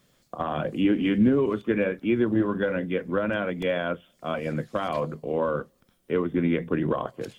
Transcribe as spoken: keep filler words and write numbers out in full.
uh, you you knew it was going to either we were going to get run out of gas uh, in the crowd, or it was going to get pretty raucous.